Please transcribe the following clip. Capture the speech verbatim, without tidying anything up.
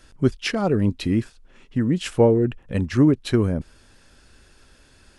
With chattering teeth, he reached forward and drew it to him.